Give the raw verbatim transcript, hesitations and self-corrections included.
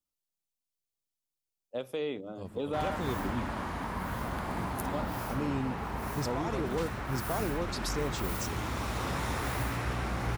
É feio, né? Of, Exato. Definitely a believer. But, I mean, his body of work, his body of work substantiates it.